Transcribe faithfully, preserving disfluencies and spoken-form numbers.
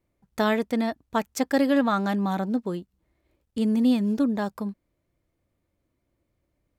അത്താഴത്തിന് പച്ചക്കറികൾ വാങ്ങാൻ മറന്നുപോയി. ഇന്നിനി എന്തുണ്ടാക്കും?